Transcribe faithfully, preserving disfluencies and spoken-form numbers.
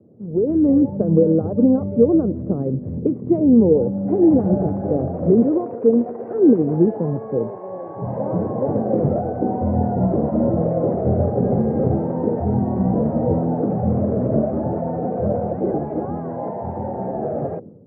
We're loose and we're livening up your lunchtime. It's Jane Moore, Penny Lancaster, Linda Roxton and me, Ruth Ansford.